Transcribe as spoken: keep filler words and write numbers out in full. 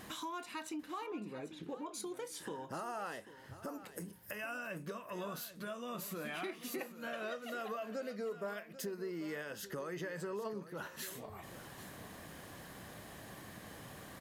Hard hat and climbing ropes? What, what's all this for? Aye, I'm, I've got a lost, a lost the accent now, haven't I? But I'm going to go back to the uh, Scottish. It's a long class.